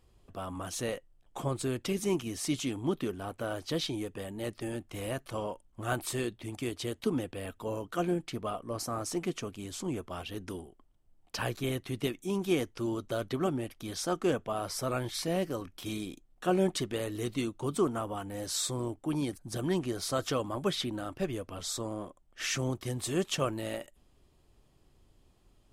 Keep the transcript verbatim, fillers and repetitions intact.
Mase Konzo Tezingi Siju Mutu Lada Jashin Yebe Nedun Deto Ngansu Dungyo Je Tumebe Go Galun Tiba Losan Sinkechoki Sunyoba Redu. Tage Tudeb Inge to the development ki Sagoba Saran Segal ki Galun Tibe Ledu Gozu Nawane Sun Kuni Zamlingi Sacho Mamboshina Pebioba Sun Shun Tenzu Chone